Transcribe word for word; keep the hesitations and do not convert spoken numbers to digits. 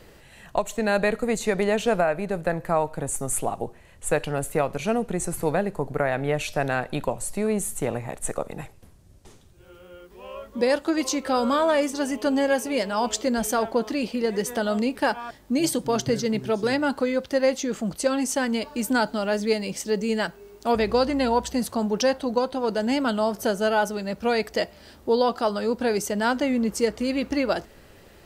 Opština Berković obilježava Vidovdan kao krsnu slavu. Svečanost je održana u prisustvu velikog broja mještana i gostiju iz cijele Hercegovine. Berkovići kao mala izrazito nerazvijena opština sa oko tri hiljade stanovnika nisu pošteđeni problema koji opterećuju funkcionisanje i znatno razvijenih sredina. Ove godine u opštinskom budžetu gotovo da nema novca za razvojne projekte. U lokalnoj upravi se nadaju inicijativi privat.